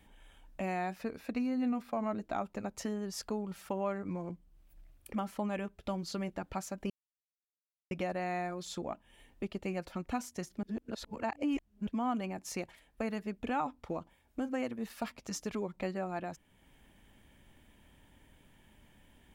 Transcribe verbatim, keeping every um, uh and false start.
Eh, för, för det är ju någon form av lite alternativ skolform och man fångar upp de som inte har passat in tidigare och så, vilket är helt fantastiskt. Men det är en utmaning att se vad är det vi är bra på, men vad är det vi faktiskt råkar göra